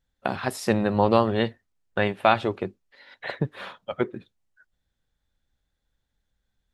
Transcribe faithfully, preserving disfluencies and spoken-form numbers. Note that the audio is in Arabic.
حاسس ان الموضوع م- ايه ما ينفعش وكده. ما كنتش